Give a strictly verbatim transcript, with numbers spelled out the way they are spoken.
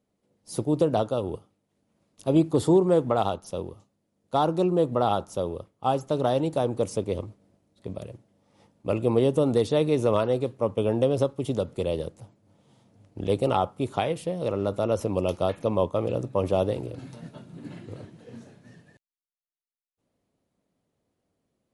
Scooter Dhaka हुआ। अभी कसूर में एक बड़ा हादसा हुआ, कारगिल में एक बड़ा हादसा हुआ, आज तक राय नहीं कायम कर सके हम उसके बारे में। बल्कि मुझे तो अंदेशा है कि इस ज़माने के प्रोपेगेंडे में सब कुछ ही दब के रह जाता। लेकिन आपकी ख्वाहिश है, अगर अल्लाह ताला से मुलाकात का मौका मिला तो पहुंचा देंगे।